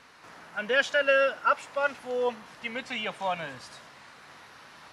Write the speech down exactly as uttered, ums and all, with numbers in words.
An der Stelle abspannt, wo die Mitte hier vorne ist.